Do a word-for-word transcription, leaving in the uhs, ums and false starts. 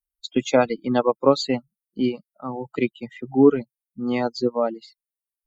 стучали и на вопросы и окрики фигуры не отзывались.